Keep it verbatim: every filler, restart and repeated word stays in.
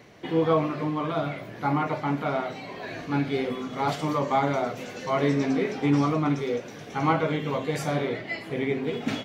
ఎక్కువగా ఉండటం వల్ల టమాటా పంట మనకి రాష్ట్రంలో బాగా పాడైందండి. దీనివల్ల మనకి టమాటా రేటు ఒకేసారి పెరిగింది.